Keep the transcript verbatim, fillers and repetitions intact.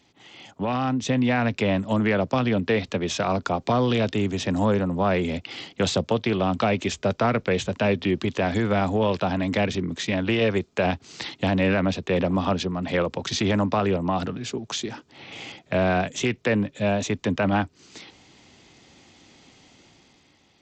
vaan sen jälkeen on vielä paljon tehtävissä, alkaa palliatiivisen hoidon vaihe, jossa potilaan kaikista tarpeista täytyy pitää hyvää huolta, hänen kärsimyksiään lievittää ja hänen elämänsä tehdä mahdollisimman helpoksi. Siihen on paljon mahdollisuuksia. Sitten, sitten tämä